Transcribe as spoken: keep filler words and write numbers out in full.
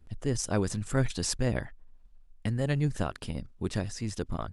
At this I was in fresh despair, and then a new thought came, which I seized upon.